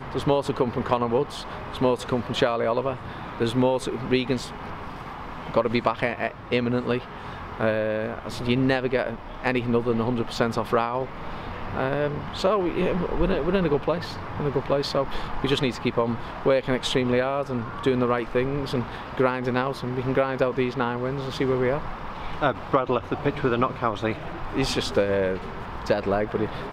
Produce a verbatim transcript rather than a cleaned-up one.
There's more to come from Conor Woods, there's more to come from Charlie Oliver, there's more to, Regan's got to be back uh, imminently. Uh, so you never get anything other than one hundred percent off Raul. Um, so yeah, we're, in, we're in a good place, in a good place. So we just need to keep on working extremely hard and doing the right things and grinding out, and we can grind out these nine wins and see where we are. Uh, Brad left the pitch with a knockout, see? He's just a dead leg, but he